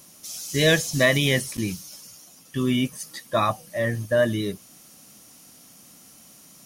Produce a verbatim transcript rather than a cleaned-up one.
There's many a slip, twixt top and the lip.